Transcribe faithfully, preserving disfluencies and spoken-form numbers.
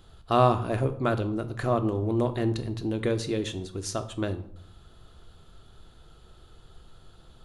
Ah, I hope, madam, that the cardinal will not enter into negotiations with such men.